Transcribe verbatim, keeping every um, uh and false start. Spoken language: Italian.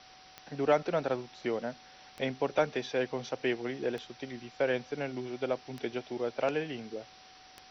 Durante una traduzione è importante essere consapevoli delle sottili differenze nell'uso della punteggiatura tra le lingue.